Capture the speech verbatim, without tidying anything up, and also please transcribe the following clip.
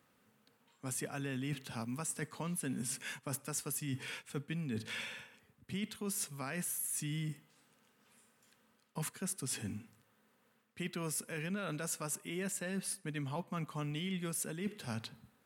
was sie alle erlebt haben, was der Konsens ist, was das, was sie verbindet. Petrus weist sie auf Christus hin. Petrus erinnert an das, was er selbst mit dem Hauptmann Cornelius erlebt hat.